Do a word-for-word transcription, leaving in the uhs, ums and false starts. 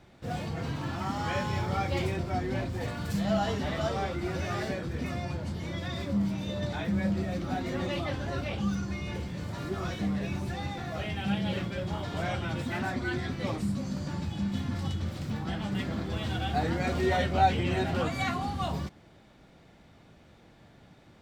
Ahí va, ahí va, quinientos.